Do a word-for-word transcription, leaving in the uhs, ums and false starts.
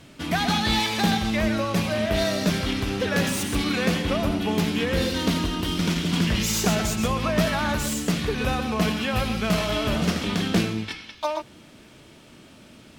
Cada vieja que lo ve le escurre como bien. Quizás no verás la mañana.